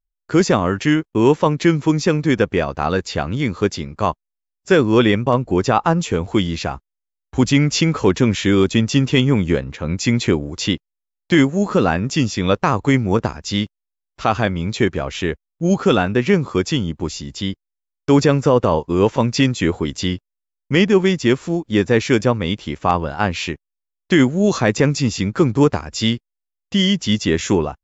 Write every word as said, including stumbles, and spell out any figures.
可想而知，俄方针锋相对地表达了强硬和警告。在俄联邦国家安全会议上，普京亲口证实，俄军今天用远程精确武器对乌克兰进行了大规模打击。他还明确表示，乌克兰的任何进一步袭击都将遭到俄方坚决回击。梅德韦杰夫也在社交媒体发文暗示，对乌还将进行更多打击。第一集结束了。